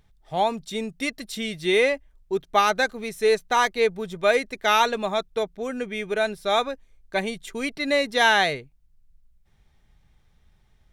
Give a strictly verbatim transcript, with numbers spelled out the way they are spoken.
हम चिन्तित छी जे उत्पादक विशेषताकेँ बुझबैत काल महत्वपूर्ण विवरणसभ कहीँ छूटि ने जाय।